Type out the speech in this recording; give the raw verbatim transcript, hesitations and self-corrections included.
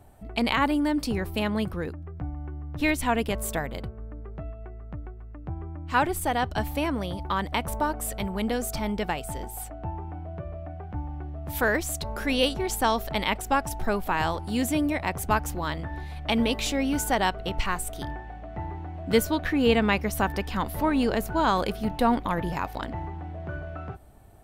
and adding them to your family group. Here's how to get started. How to set up a family on Xbox and Windows ten devices. First, create yourself an Xbox profile using your Xbox One and make sure you set up a passkey. This will create a Microsoft account for you as well if you don't already have one.